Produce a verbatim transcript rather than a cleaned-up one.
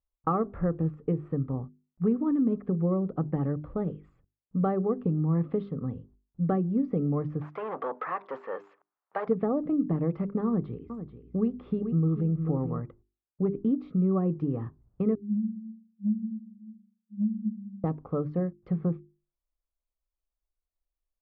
Our purpose is simple. We want to make the world a better place by working more efficiently, by using more sustainable practices, by developing better technologies. We keep we moving keep forward moving. With each new idea in a step closer to fulfilling